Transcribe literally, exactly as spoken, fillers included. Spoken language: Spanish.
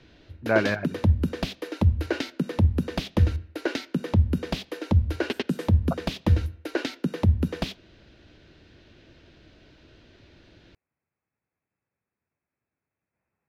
Dale, dale.